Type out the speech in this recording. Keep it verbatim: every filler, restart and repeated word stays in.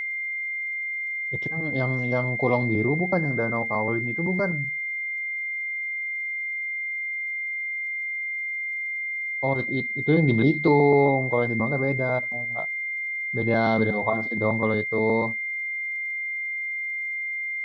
Itu yang yang yang Kolong Biru bukan, yang Danau Kaolin itu bukan. Oh, it- itu yang di Belitung. Kalau yang di Bangka beda. Beda beda lokasi dong kalau itu.